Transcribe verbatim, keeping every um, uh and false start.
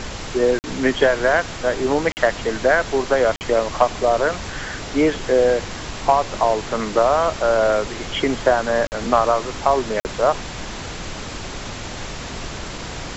e, mücərrəd və ümumi şəkildə burada yaşayan xalqların bir e, ad altında e, kimsəni narazı salmayacaq